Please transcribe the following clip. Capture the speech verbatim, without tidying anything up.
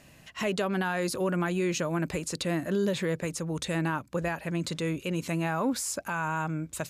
Hey Domino's, order my usual, and a pizza turn, literally a pizza will turn up without having to do anything else um, for